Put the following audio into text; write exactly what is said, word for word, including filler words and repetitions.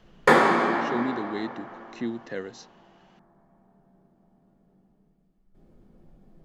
Show me the way to Kew Terrace.